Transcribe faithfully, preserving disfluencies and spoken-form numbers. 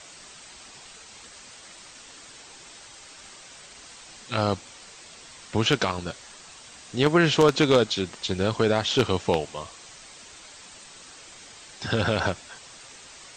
呃，不是刚的。你又不是说这个只只能回答是和否吗？呵呵呵。